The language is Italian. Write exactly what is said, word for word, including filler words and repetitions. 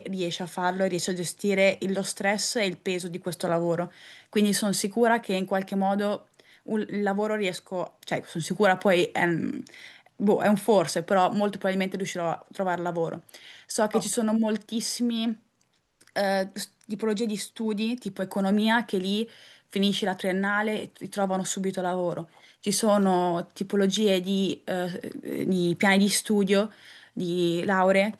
riesce a farlo e riesce a gestire il lo stress e il peso di questo lavoro. Quindi son sicura che in qualche modo un il lavoro riesco cioè son sicura poi, ehm, boh, è un forse, però molto probabilmente riuscirò a trovar lavoro. So che ci Oh, sono moltissimi eh, s- tipologie di studi, tipo economia, che lì finisci la triennale e ti trovano subito lavoro. Ci sono tipologie di, eh, di piani di studio, di lauree,